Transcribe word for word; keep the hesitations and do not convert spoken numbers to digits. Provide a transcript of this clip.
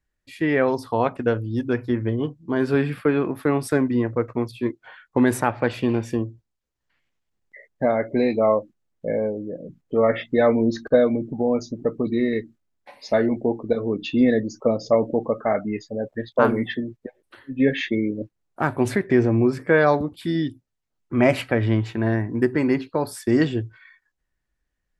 É os rock da vida que vem, mas hoje foi, foi um sambinha para começar a faxina assim. Ah, que legal. É, eu acho que a música é muito bom assim para poder sair um pouco da rotina, descansar um pouco a cabeça, né? Ah, Principalmente no dia cheio, né? ah, com certeza, a música é algo que mexe com a gente, né? Independente de qual seja.